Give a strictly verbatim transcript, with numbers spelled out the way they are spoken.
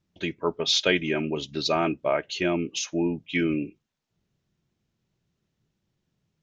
The multipurpose stadium was designed by Kim Swoo-Geun.